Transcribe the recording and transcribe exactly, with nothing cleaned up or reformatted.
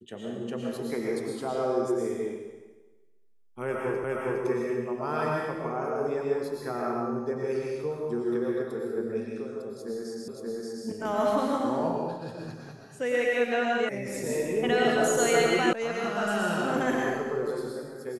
Escuchamos mucha música. Yo he escuchado desde, a ver, por, a ver, porque mi mamá y mi papá oían música muy de México. Yo creo que tú eres de México, entonces, entonces no. No. Soy de Colombia. ¿En serio? Pero soy de París.